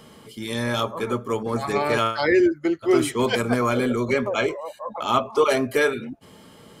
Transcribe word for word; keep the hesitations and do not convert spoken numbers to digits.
किए हैं, आपके तो प्रोमोस देखे, आप तो शो करने वाले लोग हैं भाई, आप तो एंकर